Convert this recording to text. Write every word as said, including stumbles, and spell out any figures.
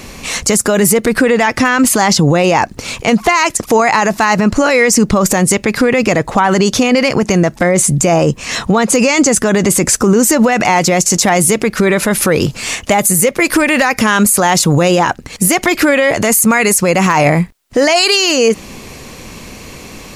Just go to ZipRecruiter.com slash way up. In fact, four out of five employers who post on ZipRecruiter get a quality candidate within the first day. Once again, just go to this exclusive web address to try ZipRecruiter for free. That's ZipRecruiter.com slash way up. ZipRecruiter, the smartest way to hire. Ladies!